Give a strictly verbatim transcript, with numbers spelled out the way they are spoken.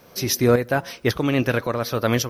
existió ETA, y es conveniente recordárselo también, sobre